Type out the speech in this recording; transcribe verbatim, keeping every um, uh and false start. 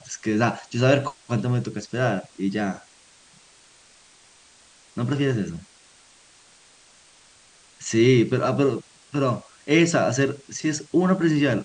Es que, o sea, yo saber cu- cuánto me toca esperar y ya. ¿No prefieres eso? Sí, pero, ah, pero, pero, esa, hacer, si es una presencial